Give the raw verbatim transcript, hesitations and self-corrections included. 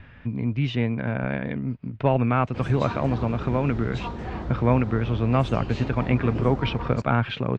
In die zin uh, in bepaalde mate toch heel erg anders dan een gewone beurs. Een gewone beurs als een Nasdaq, daar zitten gewoon enkele brokers op, op aangesloten.